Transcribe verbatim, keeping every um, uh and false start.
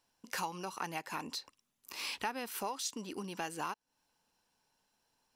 kaum noch anerkannt. Dabei forschten die Universal